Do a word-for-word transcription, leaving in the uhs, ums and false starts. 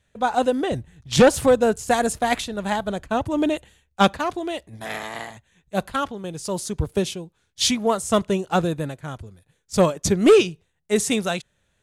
by other men just for the satisfaction of having a compliment. A compliment? Nah. A compliment is so superficial. She wants something other than a compliment. So to me, it seems like